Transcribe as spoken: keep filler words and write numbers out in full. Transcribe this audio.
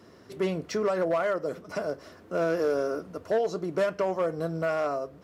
Being too light a wire, the the, uh, the poles would be bent over, and then uh,